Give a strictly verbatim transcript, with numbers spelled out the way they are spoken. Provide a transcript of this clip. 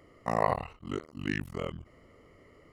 Ah, leave then.